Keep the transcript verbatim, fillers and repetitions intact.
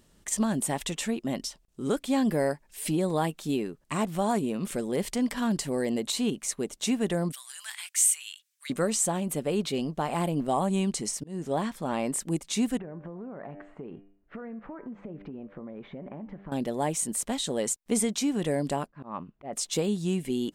Six months after treatment. Look younger, feel like you. Add volume for lift and contour in the cheeks with Juvederm Voluma X C. Reverse signs of aging by adding volume to smooth laugh lines with Juvederm Volure X C. For important safety information and to find a licensed specialist, visit Juvederm dot com. That's J U V